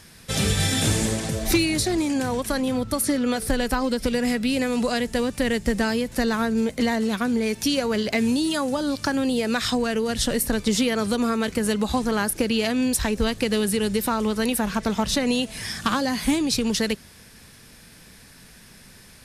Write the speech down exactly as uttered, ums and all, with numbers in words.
في شأن وطني متصل، مثلت عودة الإرهابيين من بؤر التوتر التداعيات العملياتية والأمنية والقانونية محور ورشة استراتيجية نظمها مركز البحوث العسكرية أمس، حيث أكد وزير الدفاع الوطني فرحات الحرشاني على هامش مشاركة